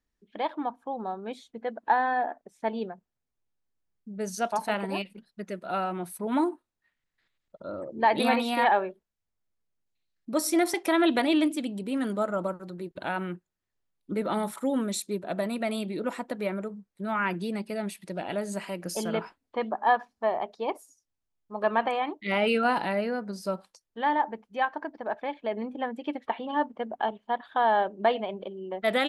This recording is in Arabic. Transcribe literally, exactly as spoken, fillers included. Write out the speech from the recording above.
الفراخ مفرومة مش بتبقى سليمة. بالظبط صح فعلا، هي كده؟ الفراخ بتبقى مفرومة. آه، لا دي ماليش يعني فيها قوي. بصي، نفس الكلام البانيه اللي انت بتجيبيه من بره برضو بيبقى بيبقى مفروم، مش بيبقى بانيه بانيه. بيقولوا حتى بيعملوه بنوع عجينة كده، مش بتبقى ألذ حاجة اللي الصراحة. بتبقى في اكياس مجمدة يعني. ايوه ايوه بالظبط. لا لا بت... دي اعتقد بتبقى فراخ، لان انت لما تيجي تفتحيها بتبقى الفرخة باينة ال... ال... ده ده